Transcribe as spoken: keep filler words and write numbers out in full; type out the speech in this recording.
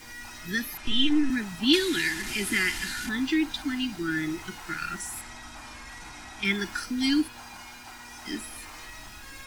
The theme revealer is at one hundred twenty-one across, and the clue is